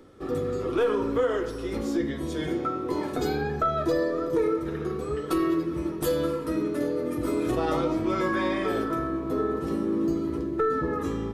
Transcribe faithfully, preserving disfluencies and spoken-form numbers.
The little birds keep singing too. Flowers blooming.